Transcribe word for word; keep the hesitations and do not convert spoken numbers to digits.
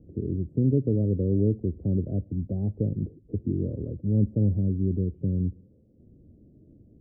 It seems like a lot of their work was kind of at the back end, if you will. Like once someone has the addiction,